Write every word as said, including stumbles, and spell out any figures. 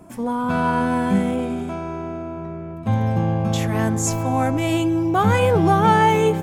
fly, transforming my life